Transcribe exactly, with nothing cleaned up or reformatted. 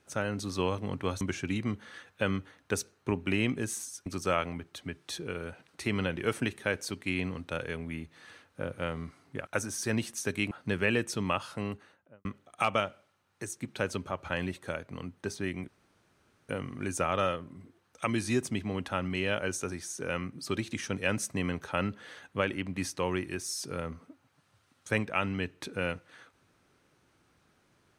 Zeilen zu sorgen. Und du hast beschrieben, ähm, das Problem ist sozusagen mit, mit äh, Themen an die Öffentlichkeit zu gehen und da irgendwie, äh, ähm, ja, also es ist ja nichts dagegen, eine Welle zu machen, ähm, aber es gibt halt so ein paar Peinlichkeiten und deswegen, ähm, Lesada, amüsiert es mich momentan mehr, als dass ich es ähm, so richtig schon ernst nehmen kann, weil eben die Story ist, äh, fängt an mit äh,